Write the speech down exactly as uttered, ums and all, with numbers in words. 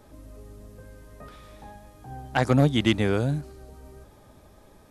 Ai có nói gì đi nữa,